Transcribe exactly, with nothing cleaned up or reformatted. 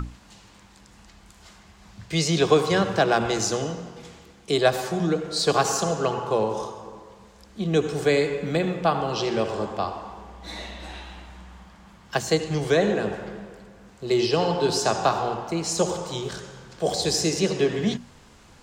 Puis il revient à la maison et la foule se rassemble encore. Ils ne pouvaient même pas manger leur repas. À cette nouvelle, les gens de sa parenté sortirent pour se saisir de lui